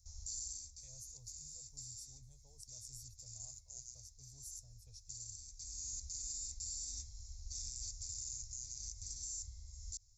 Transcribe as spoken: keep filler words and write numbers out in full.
Erst aus dieser Position heraus lasse sich danach auch das Bewusstsein verstehen.